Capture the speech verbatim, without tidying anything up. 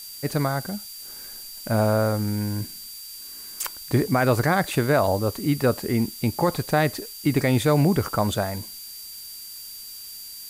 te maken. Um, de, maar dat raakt je wel, dat, dat in, in korte tijd iedereen zo moedig kan zijn.